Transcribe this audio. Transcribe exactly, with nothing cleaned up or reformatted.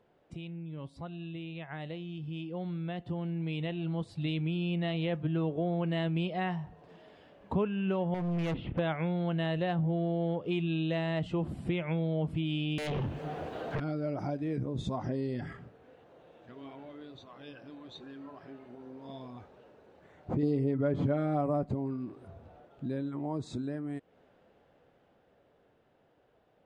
يصلي عليه أمة من المسلمين يبلغون مئة كلهم يشفعون له إلا شفعوا فيه. هذا الحديث الصحيح كما هو في صحيح مسلم رحمه الله فيه بشارة للمسلم